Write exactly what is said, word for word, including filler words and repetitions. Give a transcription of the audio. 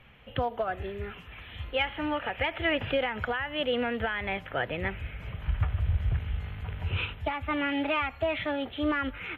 i po godina. Ja sam Luka Petrović, sviram klavir i imam dvanaest godina. Ja sam Andreja Tešović, imam